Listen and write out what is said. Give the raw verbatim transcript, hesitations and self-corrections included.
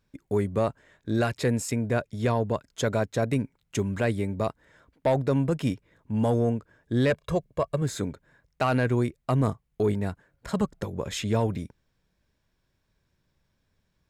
ꯑꯣꯏꯕ ꯂꯥꯆꯟꯁꯤꯡꯗ ꯌꯥꯎꯕ ꯆꯥꯒꯥ ꯆꯥꯗꯤꯡ ꯆꯨꯝꯕ꯭ꯔꯥ ꯌꯦꯡꯕ, ꯄꯥꯎꯗꯝꯕꯒꯤ ꯃꯑꯣꯡ ꯂꯦꯞꯊꯣꯛꯄ ꯑꯃꯁꯨꯡ ꯇꯥꯅꯔꯣꯏ ꯑꯃ ꯑꯣꯏꯅ ꯊꯕꯛ ꯇꯧꯕ ꯑꯁꯤ ꯌꯥꯎꯔꯤ꯫